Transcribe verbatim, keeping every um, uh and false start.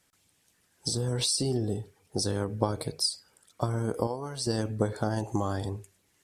They're silly, their buckets are over there behind mine.